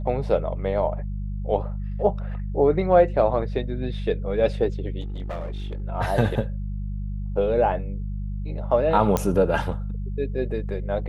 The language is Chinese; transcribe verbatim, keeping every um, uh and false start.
冲绳哦，没有哎、欸，我我我另外一条航线就是选我叫 ChatGPT 帮我选，然后还选荷兰，好像阿姆斯特丹。对对对对，然后